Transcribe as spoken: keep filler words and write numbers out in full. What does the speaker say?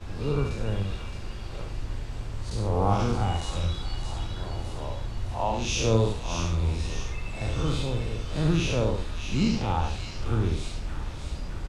All shows are amazing. Every show, every show, she has three.